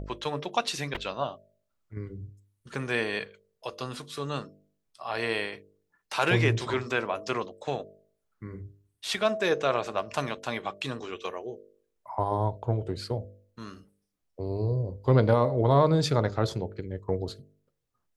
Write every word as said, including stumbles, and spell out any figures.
보통은 똑같이 생겼잖아. 음, 근데 어떤 숙소는 아예 다르게 두 전문가. 군데를 만들어 놓고 음. 시간대에 따라서 남탕 여탕이 바뀌는 구조더라고. 아, 그런 것도 있어. 음. 오, 그러면 내가 원하는 시간에 갈 수는 없겠네, 그런 곳은.